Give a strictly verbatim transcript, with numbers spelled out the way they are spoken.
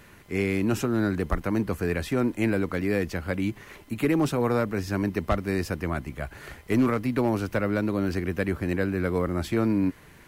eh, no solo en el Departamento Federación, en la localidad de Chajarí, y queremos abordar precisamente parte de esa temática. En un ratito vamos a estar hablando con el secretario general de la Gobernación,